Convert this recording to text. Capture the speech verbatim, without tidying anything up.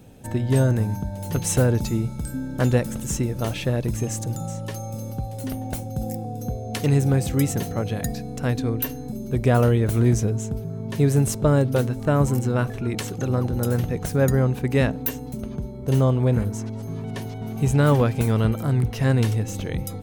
the yearning, absurdity, and ecstasy of our shared existence. In his most recent project, titled The Gallery of Losers, he was inspired by the thousands of athletes at the London Olympics who everyone forgets, the non-winners. He's now working on an uncanny history